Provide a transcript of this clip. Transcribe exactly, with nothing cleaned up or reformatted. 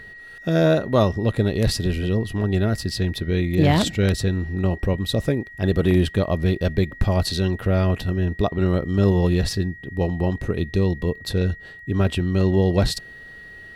Uh, well, looking at yesterday's results, Man United seem to be uh, yeah. straight in, no problem. So I think anybody who's got a big, a big partisan crowd, I mean, Blackburn were at Millwall yesterday, one one, pretty dull, but uh, imagine Millwall West